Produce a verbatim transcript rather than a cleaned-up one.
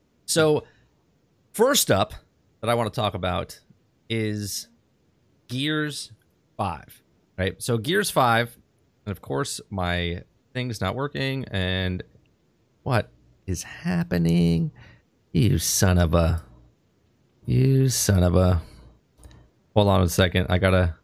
So first up that I want to talk about is Gears five, right? So Gears five, and of course my thing's not working, and what is happening? You son of a, you son of a, hold on a second. I gotta,